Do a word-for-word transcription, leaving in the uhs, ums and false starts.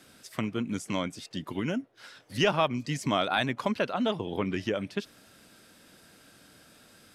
von Bündnis neunzig Die Grünen. Wir haben diesmal eine komplett andere Runde hier am Tisch.